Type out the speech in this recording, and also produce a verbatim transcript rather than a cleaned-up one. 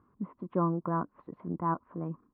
Mister John glanced at him doubtfully.